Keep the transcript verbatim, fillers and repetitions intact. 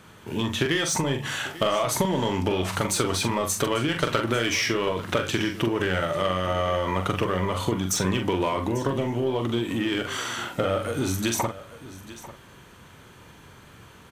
интересный. Основан он был в конце восемнадцатого века. Тогда еще та территория, на которой он находится, не была городом Вологды. И здесь